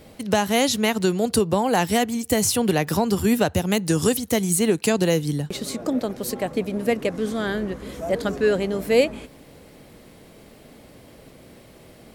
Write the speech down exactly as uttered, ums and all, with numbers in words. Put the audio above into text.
Barège, maire de Montauban, la réhabilitation de la Grande Rue va permettre de revitaliser le cœur de la ville. Je suis contente pour ce quartier Ville Nouvelle qui a besoin hein, d'être un peu rénové.